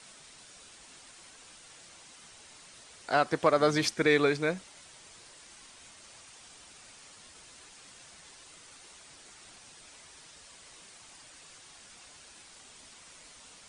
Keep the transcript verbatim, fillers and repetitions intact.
A temporada das estrelas, né?